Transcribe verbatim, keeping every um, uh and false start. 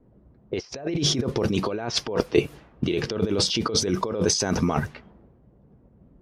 Está dirigido por Nicolás Porte, director de Los Chicos del Coro de Sant Marc.